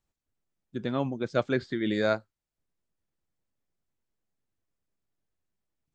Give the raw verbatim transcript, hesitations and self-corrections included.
yo tenga como que esa flexibilidad.